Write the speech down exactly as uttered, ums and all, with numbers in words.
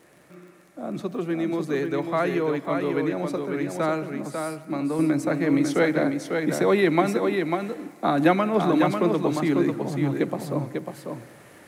Nosotros venimos de, de Ohio, y cuando veníamos a aterrizar, nos mandó un mensaje a mi suegra. Dice, oye, manda, oye, manda, ah, llámanos lo más pronto posible. ¿Qué pasó? ¿Qué pasó?